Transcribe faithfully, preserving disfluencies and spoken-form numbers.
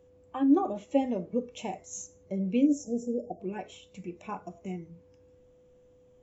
I'm not a fan of group chats, and Vince recently obliged to be part of them.